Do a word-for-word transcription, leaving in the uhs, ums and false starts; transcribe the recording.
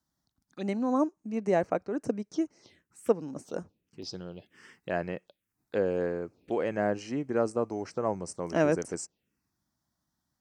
Önemli olan bir diğer faktörü tabii ki savunması. Kesin öyle. Yani e, bu enerjiyi biraz daha doğuştan almasını alıyoruz evet. Efes.